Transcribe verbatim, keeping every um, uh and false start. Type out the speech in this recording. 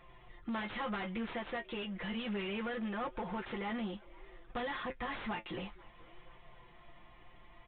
माझ्या वाढदिवसाचा केक घरी वेळेवर न पोहोचल्याने मला हताश वाटले.